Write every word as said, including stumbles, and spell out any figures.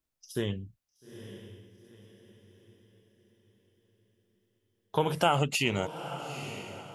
Sim. Como que tá a rotina?